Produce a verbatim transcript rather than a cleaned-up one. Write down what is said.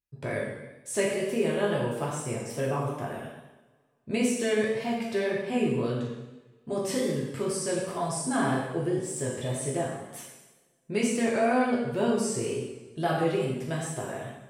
sekreterare och fastighetsförvaltare. mister Hector Haywood, motivpusselkonstnär och vicepresident. mister Earl Vosey, labyrintmästare.